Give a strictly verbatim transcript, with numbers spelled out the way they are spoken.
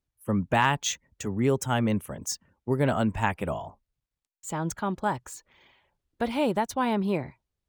From batch to real-time inference, we're going to unpack it all. Sounds complex. But hey, that's why I'm here.